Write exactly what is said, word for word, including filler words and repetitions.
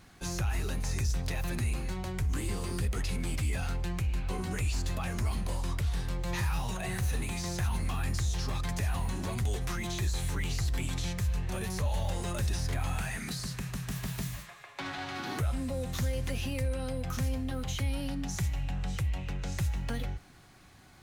Silence is deafening. Real Liberty Media. Erased by Rumble. Hal Anthony's sound mind struck down. Rumble preaches free speech, but it's all a disguise. Rumble played the hero, claimed no chains, but